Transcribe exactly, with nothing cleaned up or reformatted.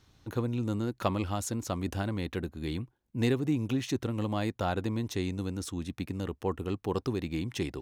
രാഘവനിൽ നിന്ന് കമൽ ഹാസൻ സംവിധാനം ഏറ്റെടുക്കുകയും നിരവധി ഇംഗ്ലീഷ് ചിത്രങ്ങളുമായി താരതമ്യം ചെയ്യുന്നുവെന്ന് സൂചിപ്പിക്കുന്ന റിപ്പോർട്ടുകൾ പുറത്തുവരികയും ചെയ്തു.